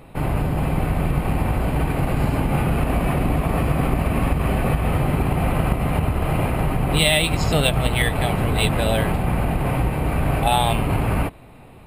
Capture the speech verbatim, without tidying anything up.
Yeah, you can still definitely hear it coming from the impeller. Um,